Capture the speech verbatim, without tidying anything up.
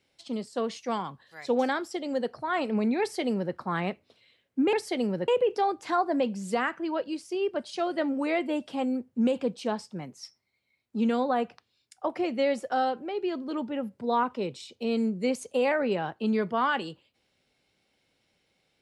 is so strong. Right. So when I'm sitting with a client and when you're sitting with a client, maybe sitting with a, maybe don't tell them exactly what you see, but show them where they can make adjustments. You know, like, okay, there's uh, maybe a little bit of blockage in this area in your body.